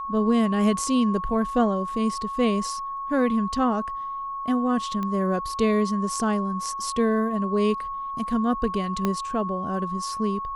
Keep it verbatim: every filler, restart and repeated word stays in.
But when I had seen the poor fellow face to face, heard him talk, and watched him there upstairs in the silence stir and awake and come up again to his trouble out of his sleep,